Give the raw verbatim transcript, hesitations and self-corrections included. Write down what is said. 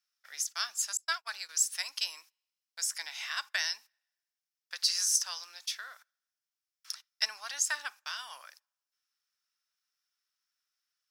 response. That's not what he was thinking was going to happen. But Jesus told him the truth. And what is that about?